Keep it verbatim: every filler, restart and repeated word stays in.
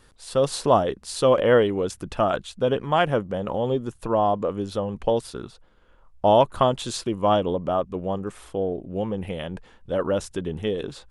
So slight, so airy was the touch, that it might have been only the throb of his own pulses, all consciously vital about the wonderful woman hand that rested in his.